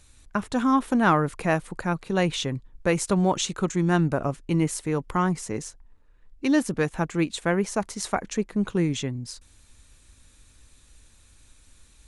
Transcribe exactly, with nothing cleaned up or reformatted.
After half an hour of careful calculation, based on what she could remember of Innisfield prices, Elizabeth had reached very satisfactory conclusions.